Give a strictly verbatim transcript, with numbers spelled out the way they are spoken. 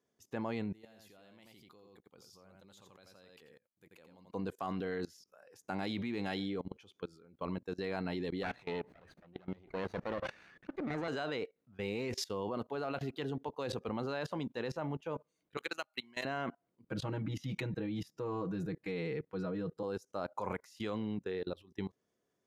sistema hoy en día en Ciudad de México, que pues obviamente no es sorpresa de que, de que un montón de founders están ahí, viven ahí, o muchos pues eventualmente llegan ahí de viaje para expandir a México y eso, pero creo que más allá de, de eso, bueno, puedes hablar si quieres un poco de eso, pero más allá de eso me interesa mucho, creo que eres la primera persona en V C que entrevisto desde que pues ha habido toda esta corrección de los últimos